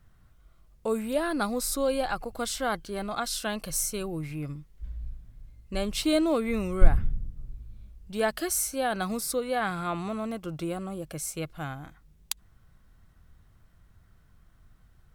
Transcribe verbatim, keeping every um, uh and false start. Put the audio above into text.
Owia na hoso ye akokoshrade no ahran kese wo wiem. Nantwie no owinwura. Dua kese a na hoso ye ahammono ne dodua no ye kese pa.